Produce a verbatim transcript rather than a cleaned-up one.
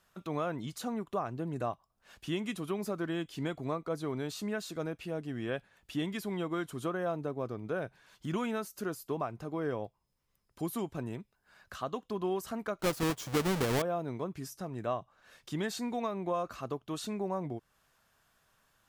동안 이착륙도 안 됩니다. 비행기 조종사들이 김해 공항까지 오는 심야 시간을 피하기 위해 비행기 속력을 조절해야 한다고 하던데 이로 인한 스트레스도 많다고 해요. 보수 우파님, 가덕도도 산 깎아서 주변을 메워야 하는 건 비슷합니다. 김해 신공항과 가덕도 신공항 모